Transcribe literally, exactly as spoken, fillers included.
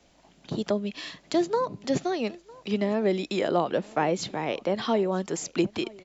he told me just now just now you you never really eat a lot of the fries right then how you want to split it